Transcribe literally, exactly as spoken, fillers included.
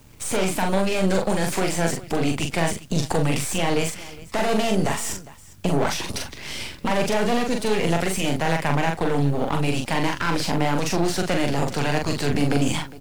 se están moviendo unas fuerzas políticas y comerciales tremendas en Washington. María Claudia Lacouture es la presidenta de la Cámara Colombo-Americana AMCHA. Me da mucho gusto tenerla, doctora Lacouture, bienvenida.